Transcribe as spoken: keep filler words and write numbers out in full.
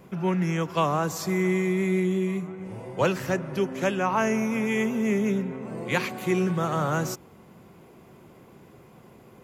يقاسي والخد كالعين يحكي المآسي.